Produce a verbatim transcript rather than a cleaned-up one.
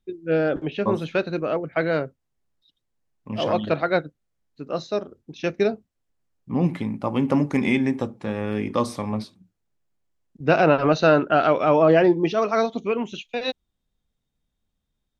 ال- مش شايف خلاص. المستشفيات هتبقى اول حاجه مش او عارف. اكتر حاجه هتت- تتاثر؟ انت شايف كده؟ ممكن. طب انت ممكن ايه اللي انت ت- يتأثر مثلا؟ ده انا مثلا او او, أو يعني مش اول حاجه تخطر في بال المستشفيات.